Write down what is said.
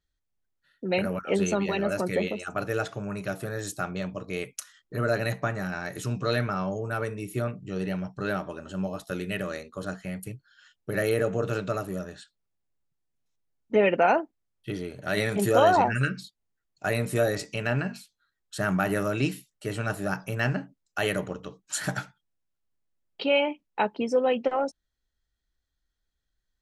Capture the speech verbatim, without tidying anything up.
Pero ¿Ves? bueno, Esos sí, son bien, la buenos verdad es que bien. Y consejos. aparte las comunicaciones están bien, porque es verdad que en España es un problema o una bendición, yo diría más problema porque nos hemos gastado el dinero en cosas que, en fin, pero hay aeropuertos en todas las ciudades. ¿De verdad? Sí, sí, hay en ¿En ciudades todas? enanas, hay en ciudades enanas, o sea, en Valladolid, que es una ciudad enana, hay aeropuerto. ¿Qué? Aquí solo hay dos.